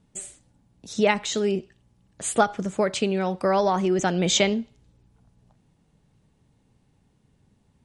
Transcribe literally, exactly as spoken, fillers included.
he actually slept with a fourteen-year-old girl while he was on mission.